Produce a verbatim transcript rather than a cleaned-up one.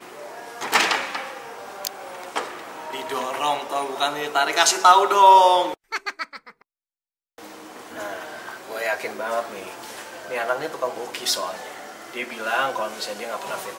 Didorong tau, bukan ditarik, kasih tahu dong. Nah, gue yakin banget nih, ini anaknya tukang boki soalnya. Dia bilang kalau misalnya dia nggak pernah fit